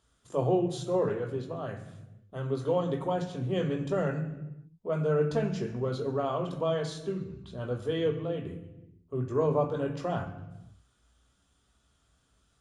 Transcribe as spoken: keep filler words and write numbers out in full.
the whole story of his life, and was going to question him in turn, when their attention was aroused by a student and a veiled lady, who drove up in a trap.